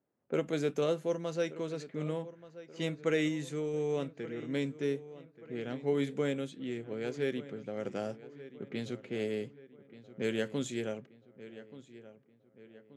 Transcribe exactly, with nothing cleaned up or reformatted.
Pero pues de todas formas hay cosas que uno siempre hizo anteriormente, que eran hobbies buenos y dejó de hacer y pues la verdad yo pienso que debería considerar